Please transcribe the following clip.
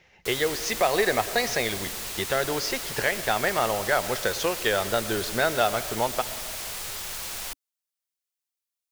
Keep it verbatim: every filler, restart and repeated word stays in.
Et il a aussi parlé de Martin Saint-Louis, qui est un dossier qui traîne quand même en longueur. Moi, j'étais sûr qu'en dedans de deux semaines, là, avant que tout le monde parte